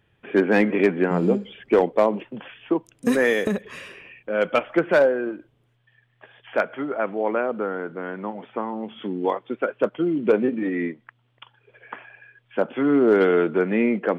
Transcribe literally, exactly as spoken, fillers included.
ces ingrédients-là, mmh. puisqu'on parle d'une soupe, mais euh, parce que ça, ça peut avoir l'air d'un, d'un non-sens ou ça, ça peut donner des, ça peut euh, donner comme